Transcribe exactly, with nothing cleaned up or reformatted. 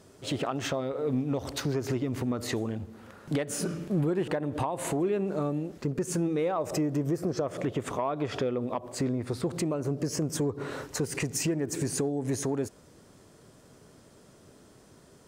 Ich anschaue noch zusätzliche Informationen. Jetzt würde ich gerne ein paar Folien, ähm, die ein bisschen mehr auf die, die wissenschaftliche Fragestellung abzielen. Ich versuche die mal so ein bisschen zu, zu skizzieren, jetzt wieso, wieso das